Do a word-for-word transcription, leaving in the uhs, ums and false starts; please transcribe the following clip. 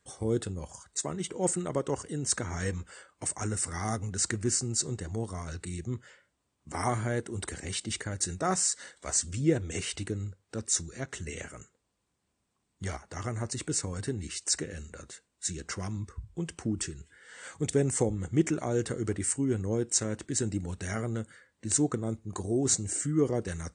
heute noch, zwar nicht offen, aber doch insgeheim, auf alle Fragen des Gewissens und der Moral geben. Wahrheit und Gerechtigkeit sind das, was wir Mächtigen dazu erklären. Ja, daran hat sich bis heute nichts geändert. Siehe Trump und Putin. Und wenn vom Mittelalter über die frühe Neuzeit bis in die Moderne die sogenannten großen Führer der